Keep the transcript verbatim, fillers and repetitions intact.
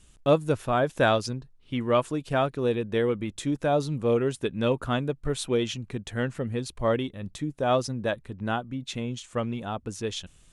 Of the five thousand, he roughly calculated there would be two thousand voters that no kind of persuasion could turn from his party and two thousand that could not be changed from the opposition.